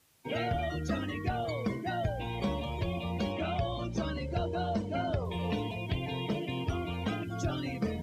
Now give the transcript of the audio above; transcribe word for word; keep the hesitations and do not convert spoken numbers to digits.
Go, Johnny, go, go. Go, Johnny, go, go, go. Johnny.